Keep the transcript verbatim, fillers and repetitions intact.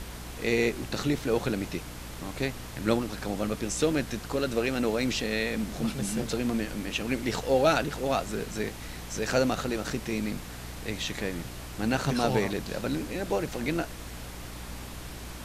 אה, הוא תחליף לאוכל אמיתי, אוקיי? הם לא אומרים לך כמובן בפרסומת את כל הדברים הנוראים שמוצרים שאומרים לכאורה, לכאורה, זה, זה, זה אחד המאכלים הכי טעימים אה, שקיימים. מנה חמה וילד, אבל בואו נפרגן לה.